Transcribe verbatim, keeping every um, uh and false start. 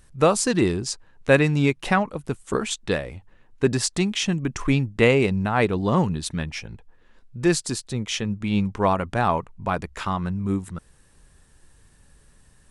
Thus it is that in the account of the first day, the distinction between day and night alone is mentioned, this distinction being brought about by the common movement.